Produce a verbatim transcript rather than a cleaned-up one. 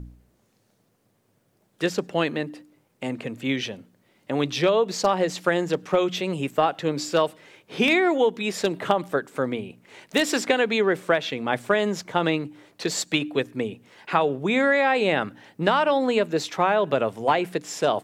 Disappointment and confusion. And when Job saw his friends approaching, he thought to himself, here will be some comfort for me. This is going to be refreshing. My friends coming to speak with me. How weary I am, not only of this trial, but of life itself.